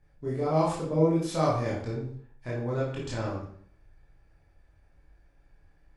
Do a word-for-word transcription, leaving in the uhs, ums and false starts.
We got off the boat at Southampton and went up to town.